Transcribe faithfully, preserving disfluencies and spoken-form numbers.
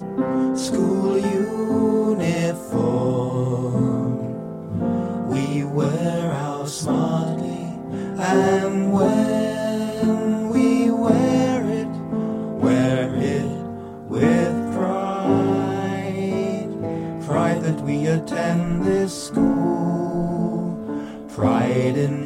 School uniform, we wear our smartly, and when we wear it, wear it with pride. Pride that we attend this school, pride in